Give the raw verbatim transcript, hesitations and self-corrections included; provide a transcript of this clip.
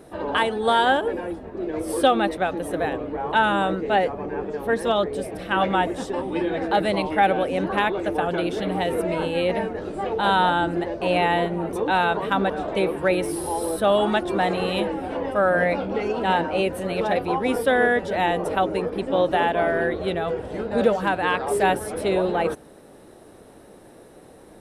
I love so much about this event, um, but first of all, just how much of an incredible impact the foundation has made, um, and um, how much they've raised so much money for um, AIDS and H I V research and helping people that are, you know, who don't have access to life.